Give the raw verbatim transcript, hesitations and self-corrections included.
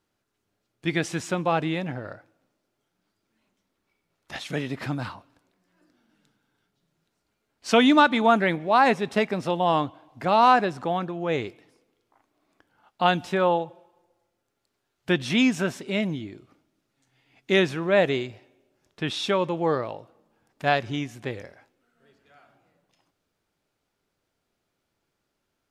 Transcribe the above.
Because there's somebody in her that's ready to come out. So you might be wondering, why has it taken so long? God is going to wait until the Jesus in you is ready to show the world that he's there.